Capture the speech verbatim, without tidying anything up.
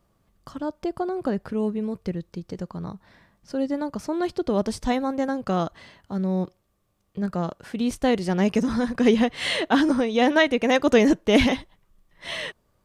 空手かなんかで黒帯持ってるって言ってたかな。それでなんかそんな人と私対マンでなんかあのなんかフリースタイルじゃないけどなんか や, あのやらないといけないことになって